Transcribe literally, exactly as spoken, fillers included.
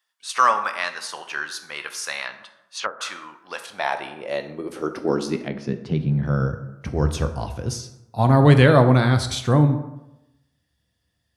Strom and the soldiers made of sand start to lift Maddie and move her towards the exit, taking her towards her office. On our way there, I want to ask Strom,